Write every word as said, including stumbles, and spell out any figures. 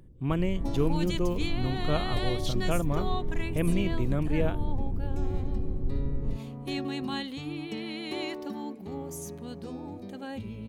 ᱢᱟᱱᱮ ᱡᱚᱢ ᱧᱩ ᱫᱚ ᱱᱚᱝᱠᱟ ᱟᱵᱚ ᱥᱟᱱᱛᱟᱲ ᱢᱟ ᱮᱢᱱᱤ ᱫᱤᱱᱟᱹᱢ ᱨᱮᱭᱟᱜ